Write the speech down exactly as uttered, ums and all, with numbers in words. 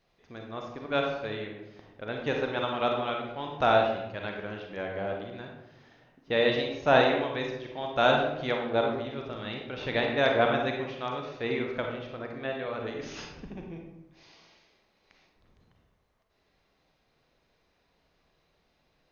Mas nossa, que lugar feio. Eu lembro que essa minha namorada morava em Contagem, que é na Grande B H ali, né? E aí a gente saiu uma vez de Contagem, que é um lugar horrível também, pra chegar em B H, mas aí continuava feio. Eu ficava, gente, quando é que melhora isso?